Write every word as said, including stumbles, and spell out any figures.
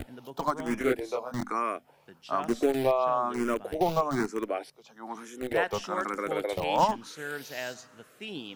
똑같은 뮤지가 된다고 하니까 아, 목 건강이나 코 건강을 위해서도 마스크 착용을 하시는 게 어떨까.